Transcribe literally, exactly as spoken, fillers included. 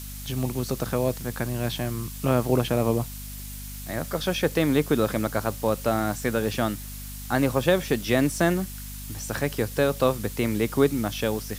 יש מול קבוצות אחרות, וכנראה שהם לא יעברו לשלב הבא. אני דווקא חושב שטים ליקוויד הולכים לקחת פה את הסיד הראשון. אני חושב שג'נסן משחק יותר טוב בטים ליקוויד מאשר הוא